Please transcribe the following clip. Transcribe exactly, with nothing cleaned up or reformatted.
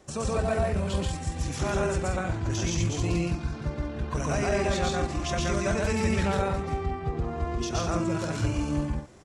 זאת בלילות ספרה לצבא, אנשים שחורים. כל הלילה ישבתי, שבתי על ידי מיכה, נשארתי בחיים.